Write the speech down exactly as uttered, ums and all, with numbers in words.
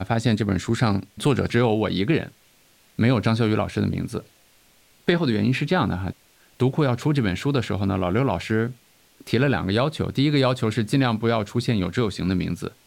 发现这本书上作者只有我一个人，没有张晓宇老师的名字。背后的原因是这样的哈，读库要出这本书的时候呢，老刘老师提了两个要求。第一个要求是尽量不要出现有志有行的名字，